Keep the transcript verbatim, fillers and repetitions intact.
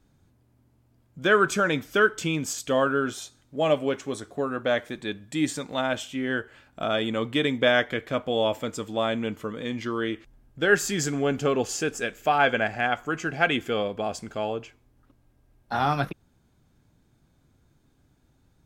They're returning thirteen starters, one of which was a quarterback that did decent last year, uh, you know, getting back a couple offensive linemen from injury. Their season win total sits at five and a half. Richard, how do you feel about Boston College? Um, I think